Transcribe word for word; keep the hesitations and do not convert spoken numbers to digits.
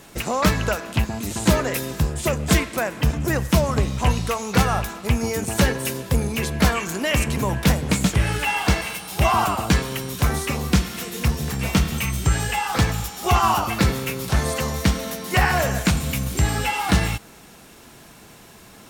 Honda, Sonic, so cheap and real phony. Hong Kong dollar, Indian cents, English pounds and Eskimo pence. Wow! Don't stop, get it on the go. Wow! Don't stop, yes!